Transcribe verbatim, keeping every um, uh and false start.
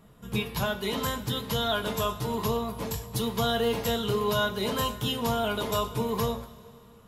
पिठा देना जुगाड़ बापू हो, जुबारे कलुआ देना किवाड़ बापू हो।